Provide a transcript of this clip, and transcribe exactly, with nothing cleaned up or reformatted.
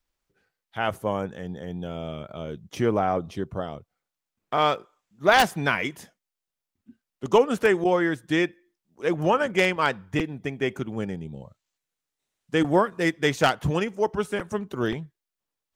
have fun and and uh, uh, cheer loud, cheer proud. Uh, last night, the Golden State Warriors did they won a game I didn't think they could win anymore. They weren't. They they shot twenty-four percent from three.